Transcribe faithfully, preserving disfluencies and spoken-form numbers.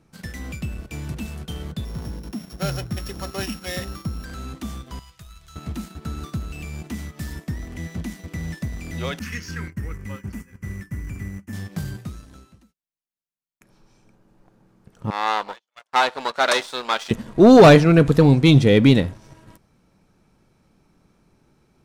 Casa tipo dois B. Eu disse um pouco, mano. Ah, mă. Hai că măcar aici sunt mașini. Uh, aici nu ne putem împinge, e bine.